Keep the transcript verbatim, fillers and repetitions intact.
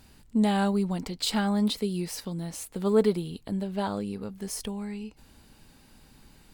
Now we want to challenge the usefulness, the validity, and the value of the story.